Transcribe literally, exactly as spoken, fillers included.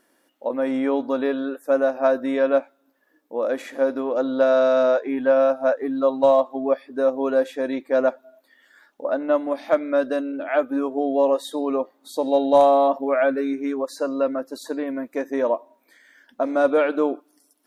ومن يضلل فلا هادي له وأشهد أن لا إله إلا الله وحده لا شريك له وأن محمدا عبده ورسوله صلى الله عليه وسلم تسليما كثيرا. أما بعد،